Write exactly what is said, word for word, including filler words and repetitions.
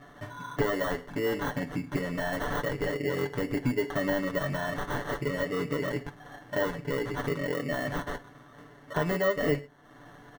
They're like big anti-skin masks, like, uh, yeah, it's like if people come in without masks, you know, they, they like, oh my god, just couldn't wear masks. I mean, okay.